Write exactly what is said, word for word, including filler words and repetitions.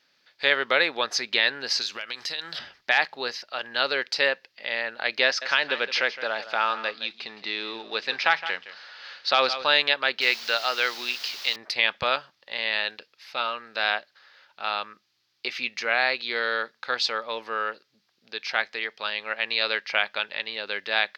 Hey everybody, once again, this is Remington, back with another tip and I guess kind of a trick that I found that you can do with Intractor. So I was playing at my gig the other week in Tampa and found that um, if you drag your cursor over the track that you're playing or any other track on any other deck,